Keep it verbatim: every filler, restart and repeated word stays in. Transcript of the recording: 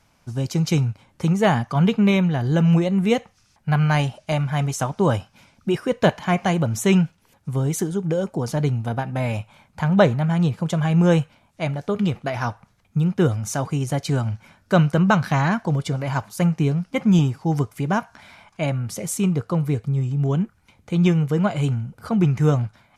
Về chương trình, thính giả có nickname là Lâm Nguyễn viết: năm nay em hai mươi sáu tuổi, bị khuyết tật hai tay bẩm sinh. Với sự giúp đỡ của gia đình và bạn bè, tháng bảy năm hai không hai không, em đã tốt nghiệp đại học. Những tưởng sau khi ra trường, cầm tấm bằng khá của một trường đại học danh tiếng nhất nhì khu vực phía Bắc, em sẽ xin được công việc như ý muốn. Thế nhưng với ngoại hình không bình thường,